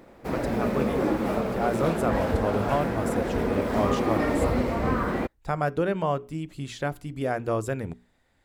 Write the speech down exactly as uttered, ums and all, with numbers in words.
تحولی که از آن زمان تا به حال حاصل شده آشکار است. تمدن مادی پیشرفتی بی اندازه نمود.